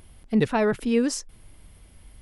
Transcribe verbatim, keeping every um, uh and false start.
And if I refuse?